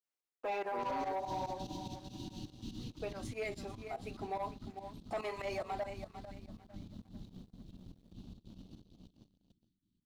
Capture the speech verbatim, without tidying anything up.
pero, pero sí eso, así como, como también media mala, media mala, media mala.